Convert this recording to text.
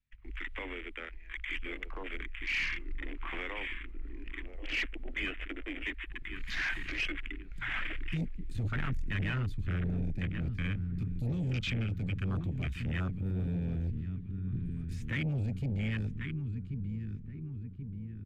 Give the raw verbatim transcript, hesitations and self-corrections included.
koncertowe wydanie, jakieś dodatkowe, jakieś coverowe, jakieś pogubienia strony, tym wszystkim. Słuchaj, jak ja słuchałem tej płyty, to znowu wrócimy do tego tematu pasji. Ja, z tej muzyki bije, z tej muzyki bije, z tej muzyki bije.